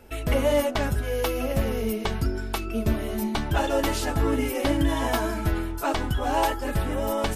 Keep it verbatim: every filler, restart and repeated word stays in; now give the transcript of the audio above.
E kapye imwe balolesha kuliena bakukwata vyose